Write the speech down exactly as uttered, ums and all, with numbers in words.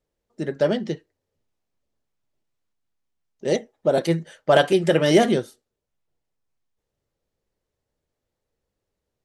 directamente. ¿Eh? ¿Para qué, para qué intermediarios?